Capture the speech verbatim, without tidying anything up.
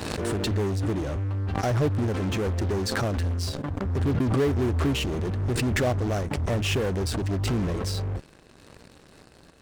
for today's video. I hope you have enjoyed today's contents. It would be greatly appreciated if you drop a like and share this with your teammates.